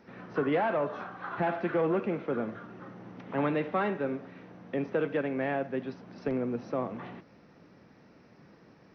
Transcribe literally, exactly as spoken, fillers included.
So the adults have to go looking for them. And when they find them, instead of getting mad, they just sing them this song.